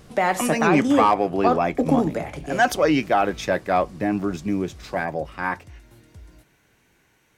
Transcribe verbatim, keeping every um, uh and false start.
पैर सटा लिए और उकड़ू बैठ गए। And that's why you got to check out Denver's newest travel hack.